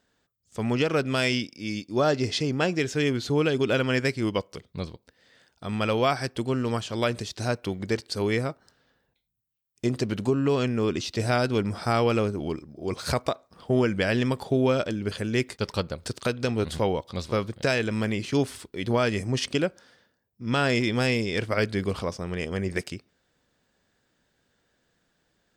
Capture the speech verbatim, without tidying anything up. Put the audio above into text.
فمجرد ما يواجه شيء ما يقدر يسويه بسهولة يقول أنا ماني ذكي ويبطل. مزبوط. أما لو واحد تقول له ما شاء الله أنت اجتهدت وقدرت تسويها، أنت بتقول له إنه الاجتهاد والمحاولة والخطأ هو اللي بيعلمك، هو اللي بيخليك تتقدم تتقدم وتتفوق. فبالتالي لما يشوف يواجه مشكلة ما ي... ما يرفع يده يقول خلاص أنا ماني ذكي.